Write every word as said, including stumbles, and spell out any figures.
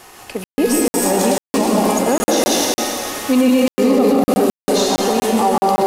Okay, ready? We need to